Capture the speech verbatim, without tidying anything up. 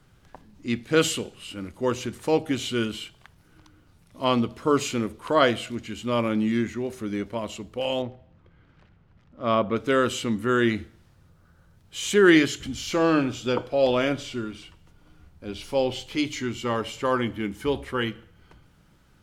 epistles. And of course it focuses on the person of Christ, which is not unusual for the Apostle Paul. Uh, but there are some very serious concerns that Paul answers as false teachers are starting to infiltrate